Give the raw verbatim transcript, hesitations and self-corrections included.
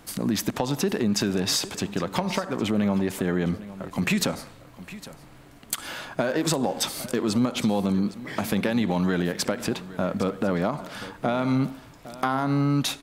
at least deposited into this particular contract that was running on the Ethereum uh, computer. Uh, it was a lot. It was much more than I think anyone really expected, uh, but there we are. Um, and